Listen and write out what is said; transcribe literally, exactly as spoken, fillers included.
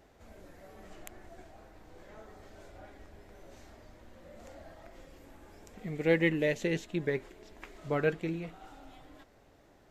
Embroidered less है इसकी back border के लिए।